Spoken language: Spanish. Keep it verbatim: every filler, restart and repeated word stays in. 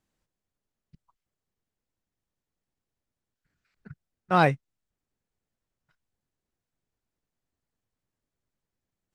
No hay.